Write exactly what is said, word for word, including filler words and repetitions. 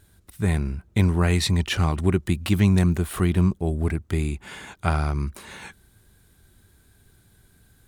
then in raising a child? Would it be giving them the freedom, or would it be um,